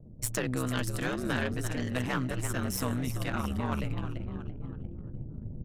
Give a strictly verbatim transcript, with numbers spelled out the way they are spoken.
Mister Gunnar Strömmer beskriver händelsen som mycket allvarlig.